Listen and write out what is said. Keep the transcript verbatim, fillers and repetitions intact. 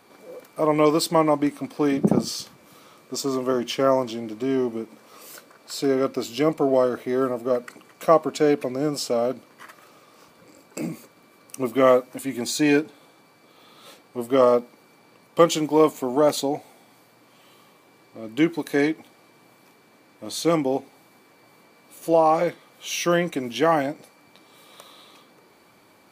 I don't know, this might not be complete because this isn't very challenging to do, but see, I got this jumper wire here, and I've got copper tape on the inside. We've got, if you can see it, we've got punching glove for wrestle, uh, duplicate, assemble, fly, shrink, and giant.